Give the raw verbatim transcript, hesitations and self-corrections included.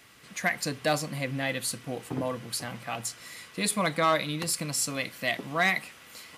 Traktor doesn't have native support for multiple sound cards. So you just want to go and you're just going to select that rack.